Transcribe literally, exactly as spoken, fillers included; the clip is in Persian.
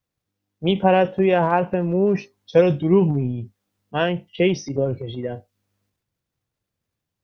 میپرد توی حرف موش چرا دروغ میگی؟ من کی سیگار کشیدم؟